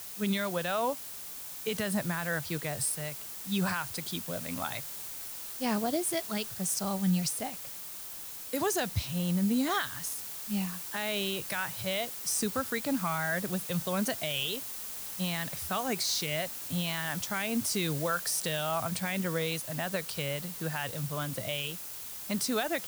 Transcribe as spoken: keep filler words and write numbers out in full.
when you're a widow, it doesn't matter if you get sick. You have to keep living life. Yeah. What is it like, Crystal, when you're sick? It was a pain in the ass. Yeah. I got hit super freaking hard with influenza A, and I felt like shit. And I'm trying to work still. I'm trying to raise another kid who had influenza A and two other